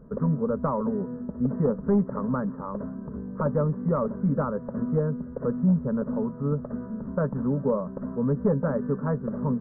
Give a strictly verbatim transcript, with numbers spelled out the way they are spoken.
中国的道路的确非常漫长，它将需要巨大的时间和金钱的投资。但是如果我们现在就开始创